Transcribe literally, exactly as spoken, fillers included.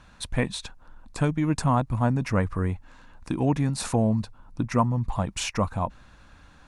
As pitched, Toby retired behind the drapery. The audience formed. The drum and pipes struck up.